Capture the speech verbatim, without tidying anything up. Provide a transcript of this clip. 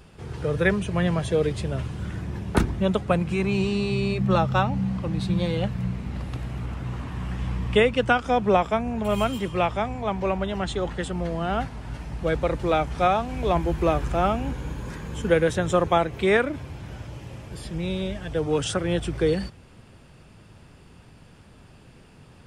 Door trim semuanya masih original. Ini untuk ban kiri belakang kondisinya ya. Oke, kita ke belakang teman-teman. Di belakang lampu-lampunya masih oke semua. Wiper belakang, lampu belakang, sudah ada sensor parkir. Di sini ada washernya juga ya.